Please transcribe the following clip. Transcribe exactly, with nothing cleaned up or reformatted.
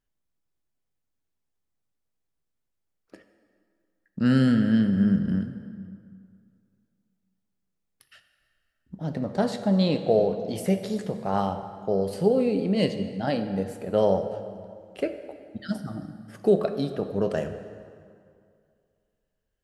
うんうんうんうん。まあでも確かにこう遺跡とかこうそういうイメージないんですけど、結構皆さん福岡いいところだよ。